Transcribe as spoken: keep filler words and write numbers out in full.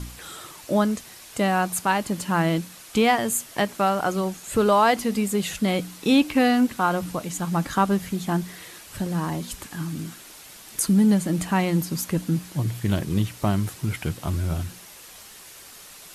Und der zweite Teil, der ist etwas, also für Leute, die sich schnell ekeln, gerade vor, ich sag mal, Krabbelfiechern, vielleicht ähm, zumindest in Teilen zu skippen. Und vielleicht nicht beim Frühstück anhören.